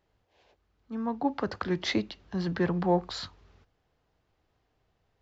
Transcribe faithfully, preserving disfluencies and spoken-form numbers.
не могу подключить sberbox